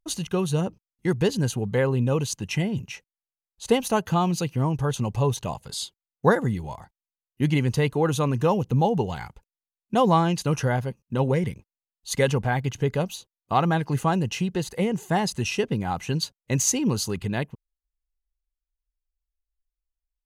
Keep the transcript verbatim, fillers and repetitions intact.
Postage goes up, your business will barely notice the change. Stamps dot com is like your own personal post office, wherever you are. You can even take orders on the go with the mobile app. No lines, no traffic, no waiting. Schedule package pickups, automatically find the cheapest and fastest shipping options, and seamlessly connect